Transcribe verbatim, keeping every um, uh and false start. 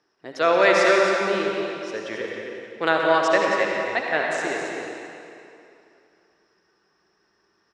It's always so for me, said Judith. When I've lost anything, I can't see it.